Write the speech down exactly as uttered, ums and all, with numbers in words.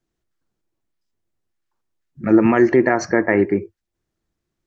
मतलब multitasker type ही।